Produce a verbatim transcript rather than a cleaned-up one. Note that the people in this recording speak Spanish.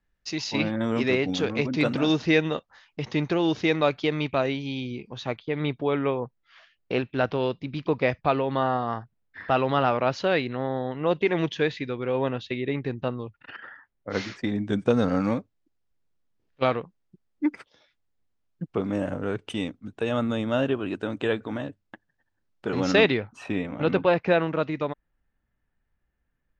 Sí, sí. Joder, negro, Y pero de como hecho no me estoy cuentas nada. introduciendo, estoy introduciendo aquí en mi país, o sea, aquí en mi pueblo, el plato típico que es paloma, paloma a la brasa y no, no tiene mucho éxito, pero bueno, seguiré intentando. Habrá que seguir intentándolo, ¿no? Claro. Pues mira, bro, es que me está llamando mi madre porque tengo que ir a comer. Pero ¿En bueno, serio? sí, ¿No te mano. puedes quedar un ratito más?